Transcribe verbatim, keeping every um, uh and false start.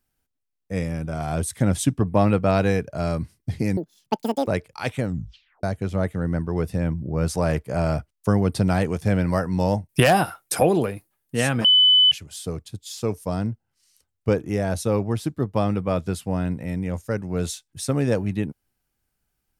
And uh, I was kind of super bummed about it. Um, and like I can back as I can remember with him was like uh, Fernwood Tonight with him and Martin Mull. Yeah, totally. Yeah, man. It was so so fun. But yeah, so we're super bummed about this one. And you know, Fred was somebody that we didn't